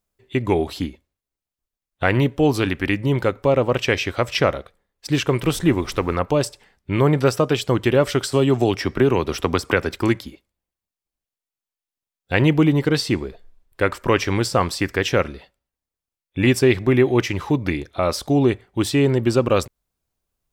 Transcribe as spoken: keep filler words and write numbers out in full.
и Гоу-Хи. Они ползали перед ним, как пара ворчащих овчарок, слишком трусливых, чтобы напасть, но недостаточно утерявших свою волчью природу, чтобы спрятать клыки. Они были некрасивы, как, впрочем, и сам Ситка Чарли. Лица их были очень худы, а скулы усеяны безобразными